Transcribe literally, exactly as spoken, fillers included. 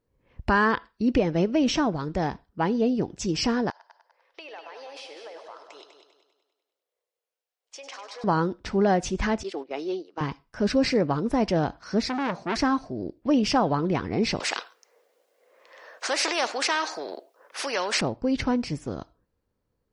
把以贬为魏少王的完颜永济杀了，立了完颜询为皇帝。金朝之亡，除了其他几种原因以外，可说是亡在这和氏烈胡沙虎、魏少王两人手上。和氏烈胡沙虎负有守归川之责，